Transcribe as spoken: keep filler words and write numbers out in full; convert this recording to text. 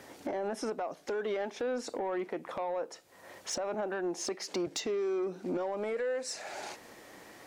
And this is about thirty inches, or you could call it seven hundred sixty-two millimeters.